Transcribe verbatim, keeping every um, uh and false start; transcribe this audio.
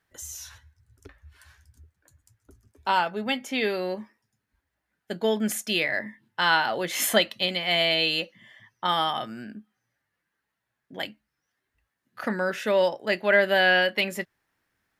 Uh, we went to the Golden Steer, uh, which is like in a, um, like commercial, like what are the things that